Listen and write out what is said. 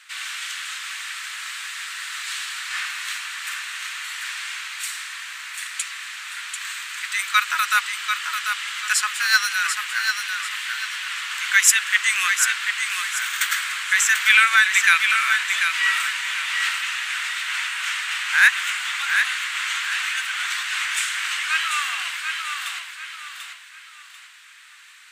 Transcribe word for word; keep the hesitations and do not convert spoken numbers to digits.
fitting करता रहता fitting करता रहता तो सबसे ज़्यादा सबसे ज़्यादा कि कैसे फिटिंग हो कैसे फिटिंग हो कैसे पिलर वाइल निकाल पिलर वाइल निकाल हैं हैं